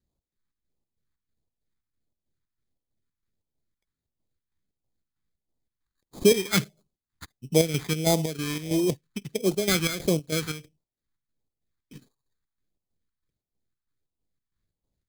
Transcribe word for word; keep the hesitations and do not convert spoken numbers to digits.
Sí, bueno, es que el Lamborghini es demasiado tonto, sí.